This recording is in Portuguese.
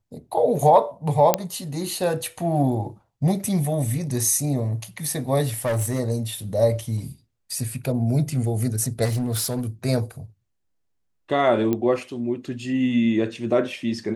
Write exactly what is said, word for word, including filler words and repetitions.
Qual ho- hobby te deixa, tipo, muito envolvido, assim, ó? O que que você gosta de fazer além de estudar que você fica muito envolvido, assim, perde noção do tempo? Cara, eu gosto muito de atividades físicas,